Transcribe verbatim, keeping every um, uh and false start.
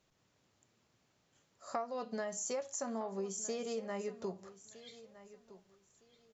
холодное сердце новые серии на ютуб